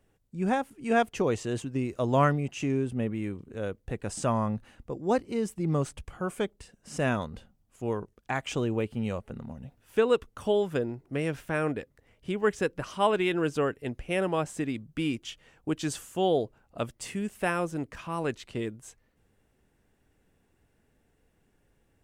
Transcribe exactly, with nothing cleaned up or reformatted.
You have you have choices, the alarm you choose, maybe you uh, pick a song, but what is the most perfect sound for actually waking you up in the morning? Philip Colvin may have found it. He works at the Holiday Inn Resort in Panama City Beach, which is full of two thousand college kids.